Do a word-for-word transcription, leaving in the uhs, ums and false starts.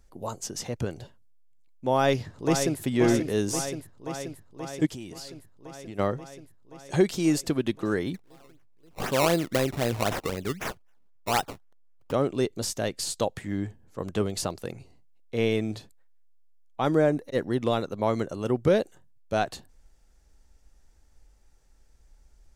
once it's happened. My lesson for you listen, is, listen, listen, listen, who cares? Listen, you know, who cares to a degree? Try and maintain high standards, but don't let mistakes stop you from doing something. And I'm around at Redline at the moment a little bit, but